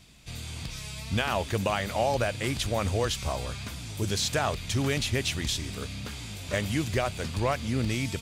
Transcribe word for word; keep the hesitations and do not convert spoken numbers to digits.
Now combine all that H one horsepower with a stout two inch hitch receiver, and you've got the grunt you need to